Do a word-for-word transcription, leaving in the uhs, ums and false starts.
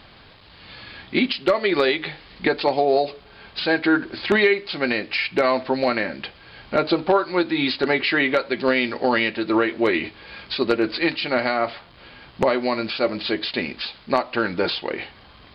Each dummy leg gets a hole centered three eighths of an inch down from one end. Now it's important with these to make sure you got the grain oriented the right way, so that it's inch and a half by one and seven sixteenths, not turned this way.